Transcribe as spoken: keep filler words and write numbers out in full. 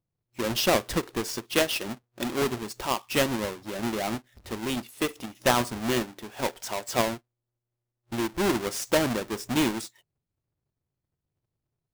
Yuan Shao took this suggestion and ordered his top general Yan Liang to lead fifty thousand men to help Cao Cao. Lu Bu was stunned at this news